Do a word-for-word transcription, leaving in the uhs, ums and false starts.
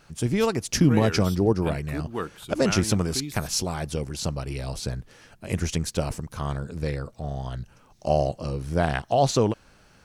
So if you feel like it's too Prayers much on Georgia right now, eventually some of this kind of slides over to somebody else. And uh, interesting stuff from Connor there on all of that. Also,